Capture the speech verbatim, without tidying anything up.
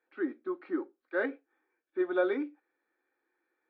three to cube. Okay? Similarly,